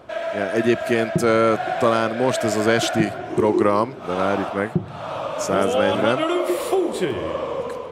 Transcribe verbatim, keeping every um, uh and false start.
Ja, egyébként talán most ez az esti program, de várjuk meg, száznegyven.